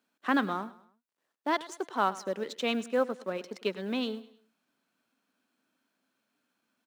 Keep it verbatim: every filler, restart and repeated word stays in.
Hannah, that was the password which James Gilverthwaite had given me.